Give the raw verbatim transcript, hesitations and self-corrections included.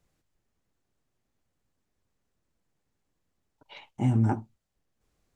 È una